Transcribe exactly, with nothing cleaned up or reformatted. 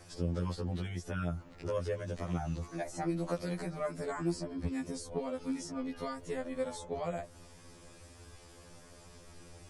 Dal vostro punto di vista, lavorativamente parlando? Beh, siamo educatori che durante l'anno siamo impegnati a scuola, quindi siamo abituati a vivere a scuola.